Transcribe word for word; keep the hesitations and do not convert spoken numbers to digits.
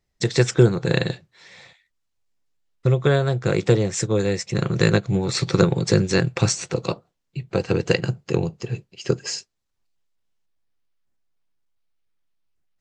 ちゃくちゃ作るので、そのくらいなんかイタリアンすごい大好きなので、なんかもう外でも全然パスタとかいっぱい食べたいなって思ってる人です。